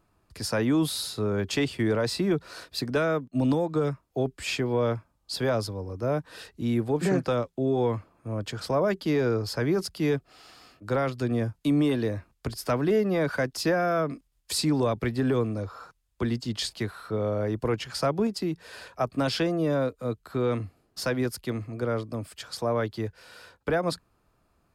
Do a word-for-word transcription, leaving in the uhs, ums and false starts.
Союз, Чехию и Россию всегда много общего связывало, да, и, в общем-то, да. о Чехословакии советские граждане имели представление, хотя в силу определенных политических и прочих событий отношение к советским гражданам в Чехословакии, прямо